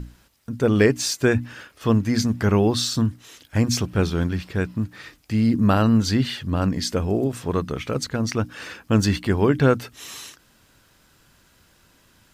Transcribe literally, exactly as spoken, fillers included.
der letzte von diesen großen Einzelpersönlichkeiten, die man sich, man ist der Hof oder der Staatskanzler, man sich geholt hat,